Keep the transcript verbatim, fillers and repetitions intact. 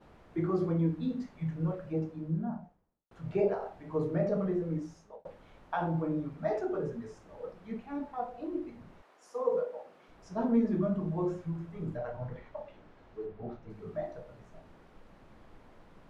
Because when you eat, you do not get enough together because metabolism is slow. And when your metabolism is slow, you can't have anything solvable. So that means you're going to work through things that are going to help you with boosting your metabolism.